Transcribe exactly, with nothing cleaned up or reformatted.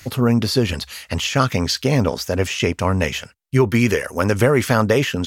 altering decisions and shocking scandals that have shaped our nation. You'll be there when the very foundations